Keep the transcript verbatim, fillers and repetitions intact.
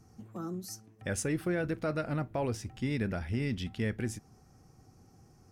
cinco anos. Essa aí foi a deputada Ana Paula Siqueira, da Rede, que é presidente